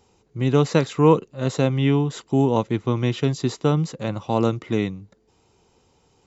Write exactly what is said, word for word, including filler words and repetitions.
Middlesex Road S M U School of Information Systems and Holland Plain